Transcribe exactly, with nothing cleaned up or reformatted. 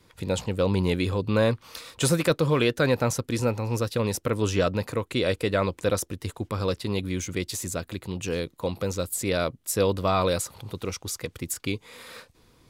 finančne veľmi nevýhodné. Čo sa týka toho lietania, tam sa priznám, tam som zatiaľ nespravil žiadne kroky, aj keď áno, teraz pri tých kúpach leteniek vy už viete si zakliknúť, že kompenzácia cé ó dva, ale ja som v tomto trošku skeptický.